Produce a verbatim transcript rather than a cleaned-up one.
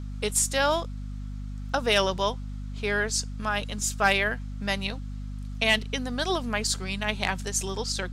it's still available. Here's my Inspire menu, and in the middle of my screen I have this little circle